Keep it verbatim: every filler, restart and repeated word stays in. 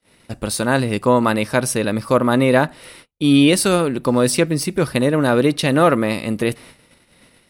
personales de cómo manejarse de la mejor manera. Y eso, como decía al principio, genera una brecha enorme entre